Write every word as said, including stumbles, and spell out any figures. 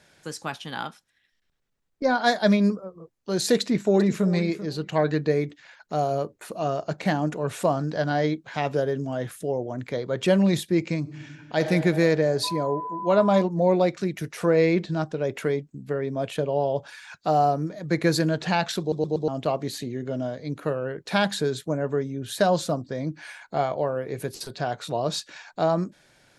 this question of. Yeah, I, I mean, sixty forty for me is a target date uh, uh, account or fund, and I have that in my four oh one K. But generally speaking, I think of it as, you know, what am I more likely to trade? Not that I trade very much at all, um, because in a taxable amount, obviously, you're going to incur taxes whenever you sell something, uh, or if it's a tax loss. Um,